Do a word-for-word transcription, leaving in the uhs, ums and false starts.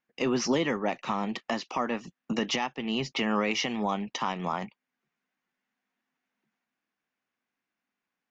It was later retconned as part of the Japanese Generation One timeline.